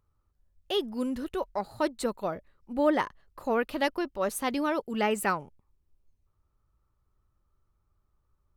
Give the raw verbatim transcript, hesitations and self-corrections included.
এই গোন্ধটো অসহ্যকৰ। ব'লা খৰখেদাকৈ পইচা দিওঁ আৰু ওলাই যাওঁ।